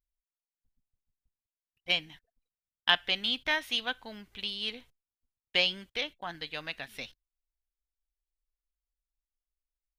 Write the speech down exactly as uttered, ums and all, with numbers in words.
Ten, apenitas iba a cumplir veinte cuando yo me casé.